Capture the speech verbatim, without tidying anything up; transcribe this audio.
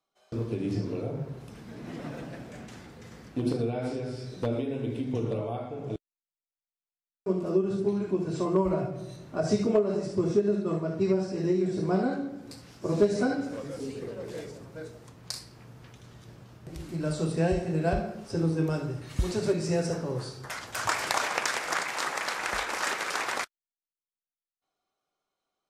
Lo que dicen, ¿verdad? Muchas gracias. También a mi equipo de trabajo. Contadores Públicos de Sonora, así como las disposiciones normativas que de ellos emanan. ¿Protestan? Y la sociedad en general se los demande. Muchas felicidades a todos.